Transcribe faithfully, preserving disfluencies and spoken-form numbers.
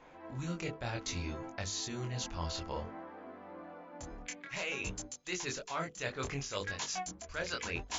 We'll get back to you as soon as possible. Hey, this is Art Deco Consultants. Presently,